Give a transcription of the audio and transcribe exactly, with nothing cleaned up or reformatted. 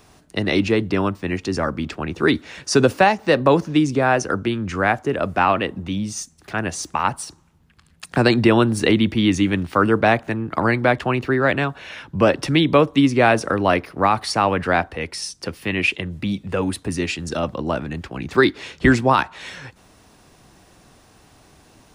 and A J Dillon finished as R B twenty-three. So the fact that both of these guys are being drafted about at these kind of spots, I think Dillon's A D P is even further back than a running back twenty-three right now. But to me, both these guys are like rock solid draft picks to finish and beat those positions of eleven and twenty-three. Here's why.